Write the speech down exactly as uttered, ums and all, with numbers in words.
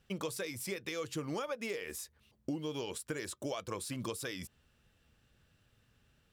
cinco, seis, siete, ocho, nueve, diez. uno, dos, tres, cuatro, cinco, seis.